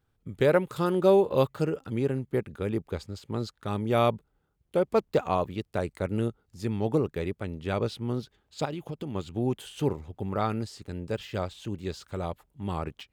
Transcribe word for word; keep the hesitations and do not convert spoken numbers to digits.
بیرم خان گوٚو ٲخٕر امیرن پٮ۪ٹھ غٲلب گژھنَس منٛز کامیاب، تۄپتہٕ تہِ آو یہِ طے کرنہٕ زِ مغل کَرِ پنجابس منٛز ساروِی کھۄتہٕ مضبوٗط سُر حکمران سکندر شاہ سوری یَس خٕلاف مارچ۔